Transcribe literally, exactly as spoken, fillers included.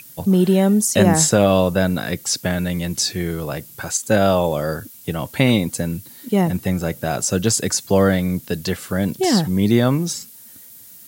mediums. And yeah. so then expanding into like pastel or, you know, paint and, yeah. and things like that. So just exploring the different yeah. mediums.